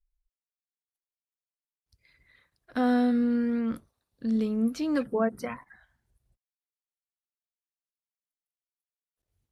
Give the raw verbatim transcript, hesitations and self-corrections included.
嗯，邻近的国家，